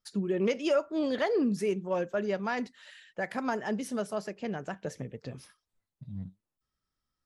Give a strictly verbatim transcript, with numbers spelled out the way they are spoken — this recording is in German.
du denn? Wenn ihr irgendein Rennen sehen wollt, weil ihr meint, da kann man ein bisschen was draus erkennen, dann sagt das mir bitte. Mhm.